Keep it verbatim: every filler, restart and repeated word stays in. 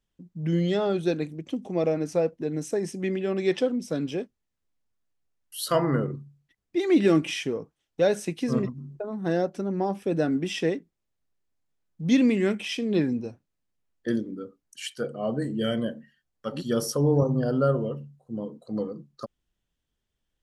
Dünya üzerindeki bütün kumarhane sahiplerinin sayısı bir milyonu geçer mi sence? Sanmıyorum. Bir milyon kişi o. Yani sekiz Hı hı. milyon insanın hayatını mahveden bir şey bir milyon kişinin elinde. Elinde. İşte abi yani bak yasal olan yerler var kuma, kumarın.